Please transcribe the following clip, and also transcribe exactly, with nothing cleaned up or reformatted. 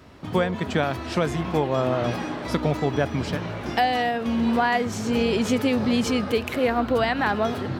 Poème que tu as choisi pour euh, ce concours Beate Mouchel? euh, Moi, j'ai, j'étais obligée d'écrire un poème avant,